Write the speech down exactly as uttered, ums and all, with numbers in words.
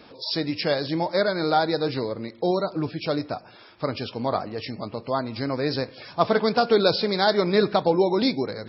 sedicesimo, era nell'aria da giorni, ora l'ufficialità. Francesco Moraglia, cinquantotto anni, genovese, ha frequentato il seminario nel capoluogo ligure,